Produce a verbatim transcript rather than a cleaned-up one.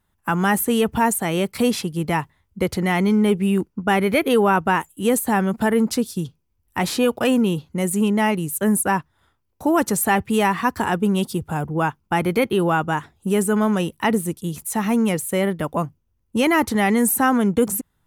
amma sai ya fasa ya kai shi gida da tunanin na biyu. Ba da daɗewa ba ya sami farin ciki, ashe ƙwai ne na zinari tsantsa. Kowace safiya haka abin yake faruwa, ba da daɗewa ba ya zama mai arziki ta hanyar sayar da ƙwan. Yana tunanin samun duk